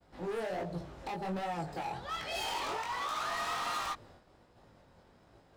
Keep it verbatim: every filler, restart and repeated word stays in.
grid of America.